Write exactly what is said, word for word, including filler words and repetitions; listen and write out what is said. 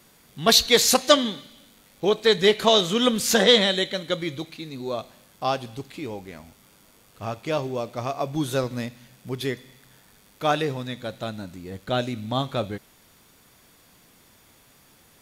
मशके सतम होते देखा, जुल्म सहे हैं लेकिन कभी दुखी नहीं हुआ, आज दुखी हो गया हूं। कहा क्या हुआ? कहा अबू जर ने मुझे काले होने का ताना दिया है, काली मां का बेटा।